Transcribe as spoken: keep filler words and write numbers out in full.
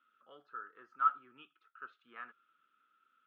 altar is not unique to Christianity.